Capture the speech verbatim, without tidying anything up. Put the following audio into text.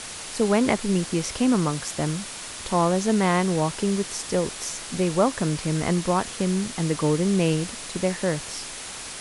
So when Epimetheus came amongst them, tall as a man walking with stilts, they welcomed him and brought him and the golden maid to their hearths.